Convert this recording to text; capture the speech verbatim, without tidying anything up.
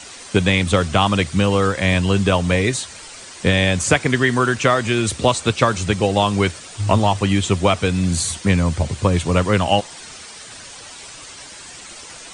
The names are Dominic Miller and Lindell Mays. And second-degree murder charges, plus the charges that go along with unlawful use of weapons, you know, public place, whatever, you know, all